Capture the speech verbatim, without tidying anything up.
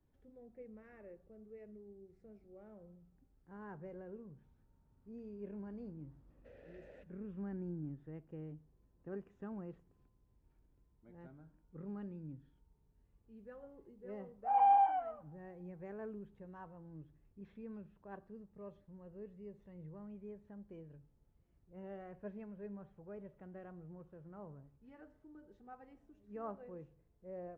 costumam queimar quando é no São João. Ah, Bela Luz. E, e Romaninhos. Rosmaninhos, é que é. Olha que são estes. Como é que chama? Romaninhos. E Bela, e Bela, é. Bela Luz também. E a Bela Luz chamávamos, e íamos buscar tudo para os fumadores, dia de São João e dia de São Pedro. Uh, fazíamos aí umas fogueiras quando éramos moças novas. E era de fumadores, chamava-lhe isso os fumadores? E ó, pois, uh,